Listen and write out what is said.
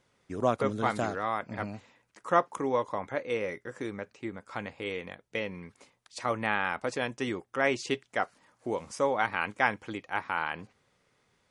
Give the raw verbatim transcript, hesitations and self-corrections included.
อยู่รอดเพื่อความอยู่รอดนะครับครอบครัวของพระเอกก็คือแมทธิว แมคคอนเฮย์เนี่ยเป็นชาวนาเพราะฉะนั้นจะอยู่ใกล้ชิดกับห่วงโซ่อาหารการผลิตอาหาร